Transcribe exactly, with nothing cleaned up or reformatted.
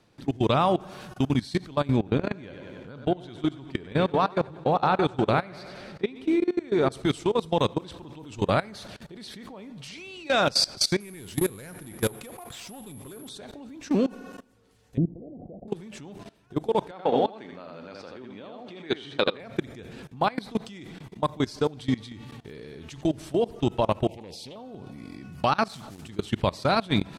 rural do município lá em Urânia, né, Bom Jesus do Querendo, áreas rurais, em que as pessoas, moradores, produtores rurais, eles ficam aí dias sem energia elétrica, o que é um absurdo em pleno século vinte e um. Em pleno século vinte e um. Eu colocava ontem na, nessa reunião que energia elétrica, mais do que uma questão de, de, de conforto para a população, e básico, diga-se de passagem,